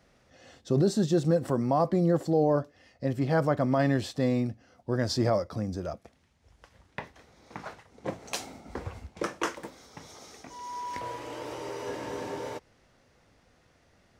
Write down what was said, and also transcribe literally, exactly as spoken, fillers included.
So this is just meant for mopping your floor, and if you have like a minor stain, we're going to see how it cleans it up.